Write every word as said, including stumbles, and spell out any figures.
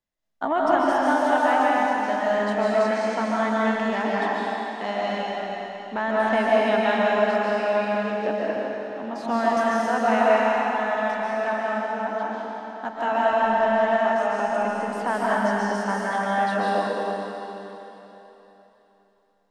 Ama tanıştıktan sonra gerçekten e, çevrede insanlar iyiler. E, ben sevdiğim yönlerden gösteriyordum. Ama sonrasında bayağı artık davrandılar. Hatta ben onlara bahsettim. Senden işte senden arkadaş oldum.